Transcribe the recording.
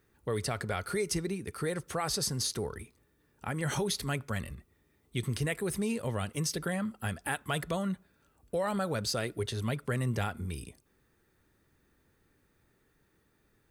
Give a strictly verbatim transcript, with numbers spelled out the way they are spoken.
where we talk about creativity, the creative process, and story. I'm your host, Mike Brennan. You can connect with me over on Instagram. I'm at MikeBone, or on my website, which is mike brennan dot me.